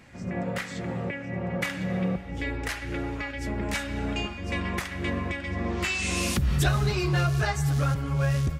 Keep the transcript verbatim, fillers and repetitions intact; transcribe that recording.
Don't need no place to run away.